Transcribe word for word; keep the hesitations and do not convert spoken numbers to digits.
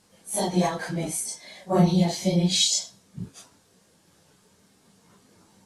said the alchemist when he had finished.